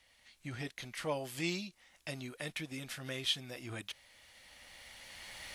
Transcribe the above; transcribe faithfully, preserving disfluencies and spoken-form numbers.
You hit control V and you enter the information that you had.